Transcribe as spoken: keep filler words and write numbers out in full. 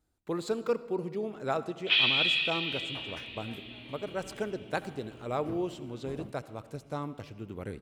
پُلسن کٔر پُرہجوٗم عدالتٕچہِ عمارژ تام گژھنٕچ وتھ بنٛد، مگر رژھ کھنٛڈ دَکہٕ دِنہٕ علاوٕ اوس مُظٲہرٕ تتھ وقتس تام تشدُد ورٲے۔